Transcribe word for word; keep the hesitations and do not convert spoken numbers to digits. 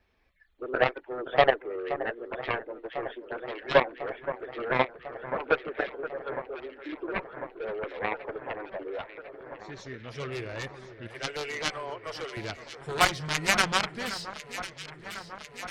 veramente come persona che avrebbe lasciato un po' sensibilità in Francia, perché un po' si fa el título, pero bueno, vamos con esta mentalidad. Sí, sí, no se olvida, ¿eh? El final de Liga no, no se olvida. Jugáis mañana martes